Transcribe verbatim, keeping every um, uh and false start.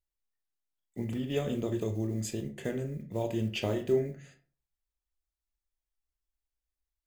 Und wie wir in der Wiederholung sehen können, war die Entscheidung